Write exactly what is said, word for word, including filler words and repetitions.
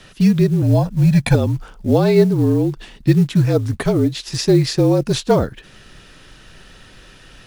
If you didn't want me to come, why in the world didn't you have the courage to say so at the start?